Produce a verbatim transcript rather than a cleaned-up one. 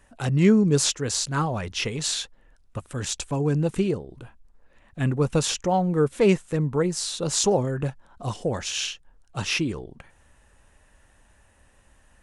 A new mistress now I chase, the first foe in the field, and with a stronger faith embrace a sword, a horse, a shield.